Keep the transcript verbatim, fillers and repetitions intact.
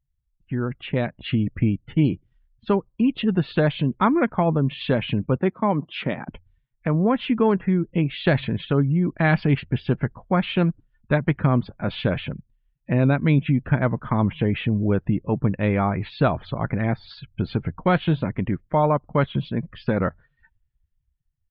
your ChatGPT. So each of the sessions, I'm going to call them sessions, but they call them chat. And once you go into a session, so you ask a specific question, that becomes a session. And that means you have a conversation with the OpenAI itself. So I can ask specific questions, I can do follow-up questions, et cetera.